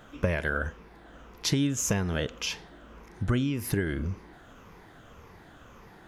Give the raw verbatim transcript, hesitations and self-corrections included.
better. Cheese sandwich. Breathe through.